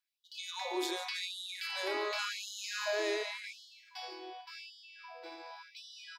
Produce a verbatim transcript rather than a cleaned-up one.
Using the evening light.